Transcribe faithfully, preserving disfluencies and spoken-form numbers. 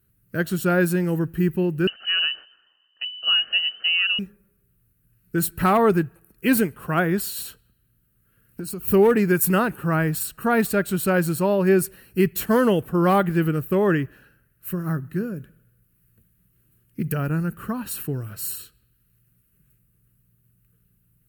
exercising over people this, this power that isn't Christ's, this authority that's not Christ's. Christ exercises all His eternal prerogative and authority for our good. He died on a cross for us.